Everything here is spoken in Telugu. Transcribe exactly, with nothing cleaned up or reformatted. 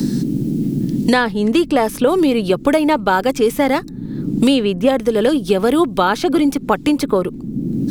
నా హిందీ క్లాస్లో మీరు ఎప్పుడైనా బాగా చేశారా? మీ విద్యార్థులలో ఎవరూ భాష గురించి పట్టించుకోరు.